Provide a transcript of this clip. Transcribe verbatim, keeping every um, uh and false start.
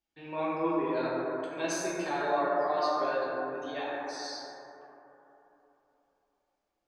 In Mongolia, domestic cattle are crossbred with yaks.